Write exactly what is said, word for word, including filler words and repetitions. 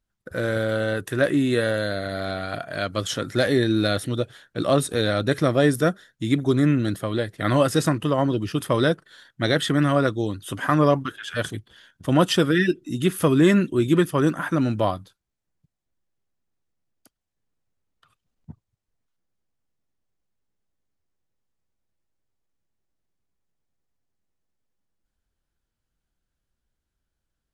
آه تلاقي آه آه، برش... تلاقي ال- اسمه ده الارس آه ديكلان رايس ده يجيب جونين من فاولات. يعني هو اساسا طول عمره بيشوط فاولات، ما جابش منها ولا جون. سبحان ربك يا اخي، في ماتش الريال يجيب فاولين، ويجيب الفاولين احلى من بعض.